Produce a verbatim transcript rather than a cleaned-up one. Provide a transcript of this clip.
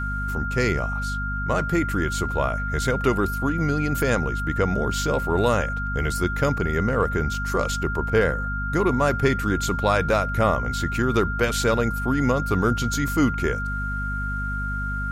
from chaos. My Patriot Supply has helped over three million families become more self-reliant and is the company Americans trust to prepare. Go to my patriot supply dot com and secure their best-selling three-month emergency food kit.